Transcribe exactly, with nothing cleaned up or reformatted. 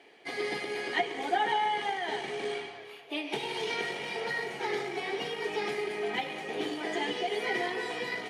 はい、戻る。はい、りんごちゃん照れてます。